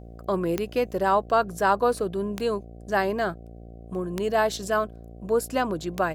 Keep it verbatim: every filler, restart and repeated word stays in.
अमेरिकेंत रावपाक जागो सोदून दिवंक जायना म्हूण निराश जावन बसल्या म्हजी बाय.